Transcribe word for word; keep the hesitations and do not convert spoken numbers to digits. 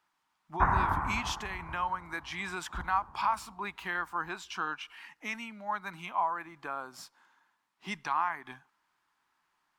will live each day knowing that Jesus could not possibly care for his church any more than he already does. He died